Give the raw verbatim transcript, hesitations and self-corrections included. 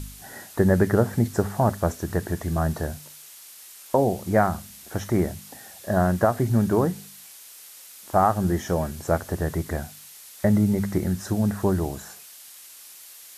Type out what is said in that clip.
denn er begriff nicht sofort, was der Deputy meinte. »Oh, ja, verstehe. Äh, darf ich nun durch?« »Fahren Sie schon«, sagte der Dicke. Andy nickte ihm zu und fuhr los.